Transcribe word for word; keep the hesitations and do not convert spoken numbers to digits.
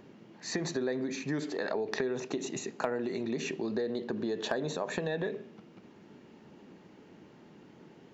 Since the language used at our clearance kits is currently English, will there need to be a Chinese option added?